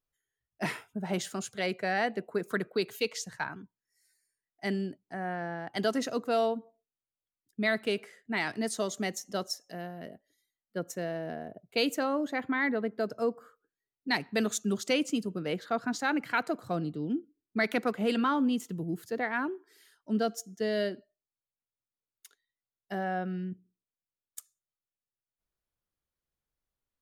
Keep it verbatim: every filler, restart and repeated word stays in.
uh, bij wijze van spreken, hè, de quick, voor de quick fix te gaan. En, uh, en dat is ook wel, merk ik, nou ja, net zoals met dat, uh, dat uh, keto, zeg maar, dat ik dat ook, nou, ik ben nog, nog steeds niet op een weegschaal gaan staan. Ik ga het ook gewoon niet doen. Maar ik heb ook helemaal niet de behoefte daaraan. Omdat de, um,